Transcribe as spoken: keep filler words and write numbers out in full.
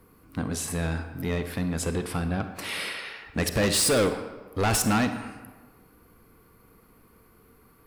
That was the, the eight fingers, I did find out. Next page. So, last night,